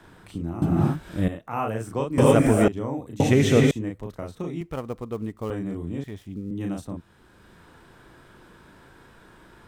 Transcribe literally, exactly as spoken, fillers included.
kina, ale zgodnie z zapowiedzią dzisiejszy odcinek podcastu i prawdopodobnie kolejny również, jeśli nie nastąpi